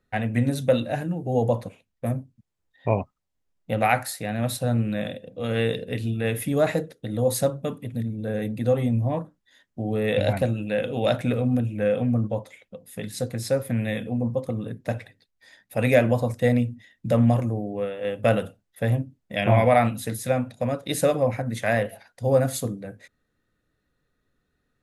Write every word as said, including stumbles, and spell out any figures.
يعني بالنسبة لأهله هو بطل، فاهم؟ اه. يعني العكس، يعني مثلا آه، ال- في واحد اللي هو سبب إن الجدار ينهار، تمام. وأكل وأكل أم ال- أم البطل. في السك- السبب في إن أم البطل اتاكلت، فرجع البطل تاني دمر له آه، بلده، فاهم؟ يعني هو اه. عبارة عن سلسلة انتقامات، إيه سببها محدش عارف، حتى هو نفسه